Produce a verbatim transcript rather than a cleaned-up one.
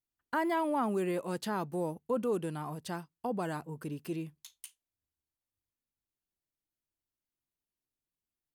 Anyanwụ a nwere ọcha abụọ, odo odo na ọcha. Ọ gbara okirikiri.